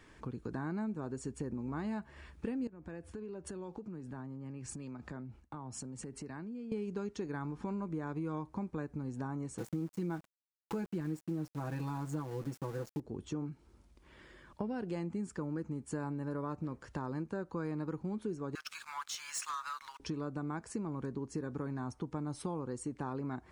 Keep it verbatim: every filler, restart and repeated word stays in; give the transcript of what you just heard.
Koliko dana, dvadeset sedmog maja, premijerno predstavila celokupno izdanje njenih snimaka, a osam mjeseci ranije je i Deutsche Grammophon objavio kompletno izdanje sa snimcima koje je pijanistkinja ostvarila za ovu diskografsku kuću. Ova argentinska umetnica neverovatnog talenta, koja je na vrhuncu izvođačkih moći i slave odlučila da maksimalno reducira broj nastupa na solo recitalima,